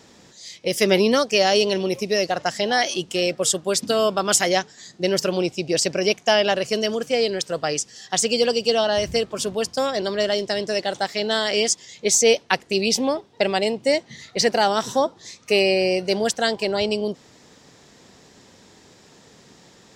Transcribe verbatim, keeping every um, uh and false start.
eh, femenino que hay en el municipio de Cartagena y que, por supuesto, va más allá de nuestro municipio. Se proyecta en la región de Murcia y en nuestro país. Así que yo lo que quiero agradecer, por supuesto, en nombre del Ayuntamiento de Cartagena, es ese activismo permanente, ese trabajo que demuestran que no hay ningún